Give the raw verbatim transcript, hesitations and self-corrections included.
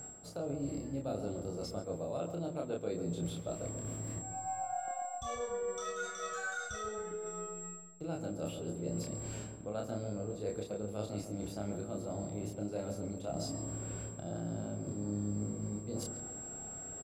Stał i nie bardzo mu to zasmakowało, ale to naprawdę pojedynczy przypadek. Latem zawsze jest więcej, bo latem ludzie jakoś tak odważniej z tymi psami wychodzą i spędzają z nimi czas. Ehm, więc